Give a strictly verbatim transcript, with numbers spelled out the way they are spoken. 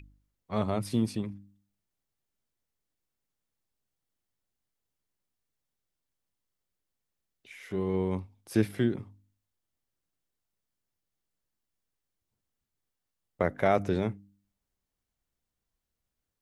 Aham, sim, sim. Show. Você fi... Pacatas, né?